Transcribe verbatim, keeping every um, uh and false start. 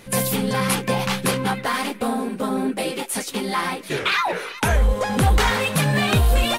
Touch me like that, make my body boom boom, baby, touch me like that. Ow! Nobody can make me